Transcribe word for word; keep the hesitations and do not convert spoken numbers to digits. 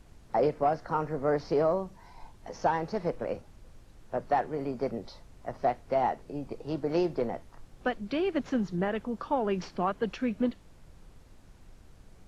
It was controversial uh, scientifically, but that really didn't affect Dad. He, he believed in it. But Davidson's medical colleagues thought the treatment